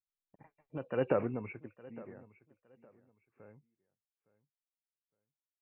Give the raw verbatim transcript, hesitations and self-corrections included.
احنا التلاتة قابلنا مشاكل كتير يعني. فاهم؟